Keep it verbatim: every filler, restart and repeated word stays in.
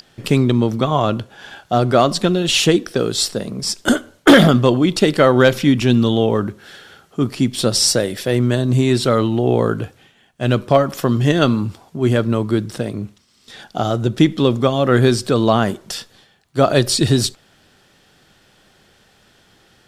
the kingdom of God, uh, God's going to shake those things. But we take our refuge in the Lord who keeps us safe. Amen. He is our Lord. And apart from him, we have no good thing. Uh, the people of God are his delight. God, it's his